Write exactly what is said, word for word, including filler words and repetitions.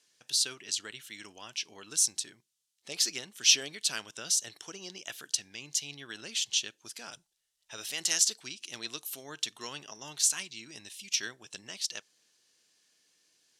episode is ready for you to watch or listen to. Thanks again for sharing your time with us and putting in the effort to maintain your relationship with God. Have a fantastic week, and we look forward to growing alongside you in the future with the next episode.